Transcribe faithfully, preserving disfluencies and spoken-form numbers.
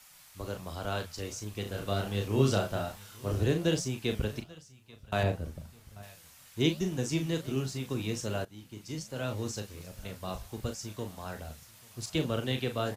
मगर महाराज जय सिंह के दरबार में रोज आता और वीरेंद्र सिंह के प्रति आया करता। एक दिन नजीम ने क्रूर सिंह को यह सलाह दी कि जिस तरह हो सके अपने बाप कुपत सिंह को मार डाल, उसके मरने के बाद